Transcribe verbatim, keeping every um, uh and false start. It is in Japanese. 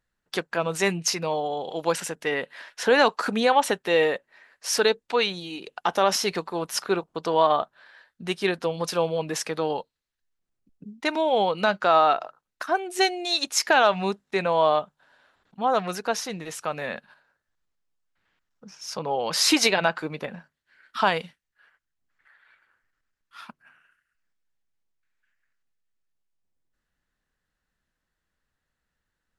結局あの全知能を覚えさせて、それらを組み合わせて、それっぽい新しい曲を作ることはできるともちろん思うんですけど、でもなんか完全に一から無っていうのはまだ難しいんですかね。その指示がなくみたいな。はい。